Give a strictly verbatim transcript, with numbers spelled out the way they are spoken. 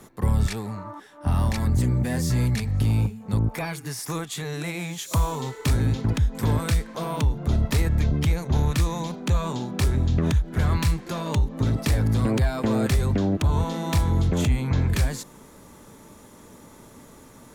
в прозу, а он тебя синяки. Но каждый случай лишь опыт, твой опыт. И таких будут толпы, прям толпы. Тех, кто говорил очень красиво.